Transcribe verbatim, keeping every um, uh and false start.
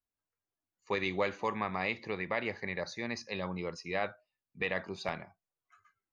Fue de igual forma maestro de varias generaciones en la Universidad Veracruzana.